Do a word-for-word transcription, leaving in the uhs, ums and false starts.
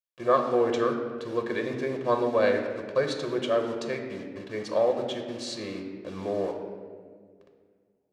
Do not loiter to look at anything upon the way, for the place to which I will take you contains all that you can see and more.